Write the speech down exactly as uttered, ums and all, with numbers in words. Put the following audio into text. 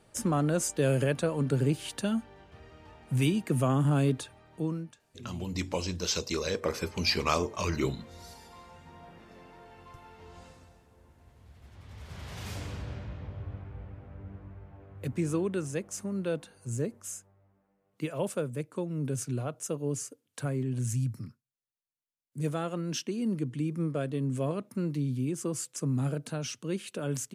des Mannes, der Retter und Richter, Weg, Wahrheit und... amb un dipòsit d'acetilè per fer funcional el llum. Episode sechshundertsechs, die Auferweckung des Lazarus, Teil sieben. Wir waren stehen geblieben bei den Worten, die Jesus zu Martha spricht, als